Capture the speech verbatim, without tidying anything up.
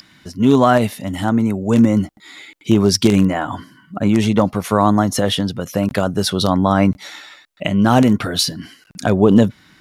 his new life and how many women he was getting now. I usually don't prefer online sessions, but thank God this was online and not in person. I wouldn't have